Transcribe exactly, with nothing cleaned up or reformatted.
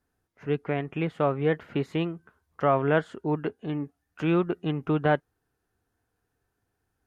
Frequently, Soviet fishing trawlers would intrude into the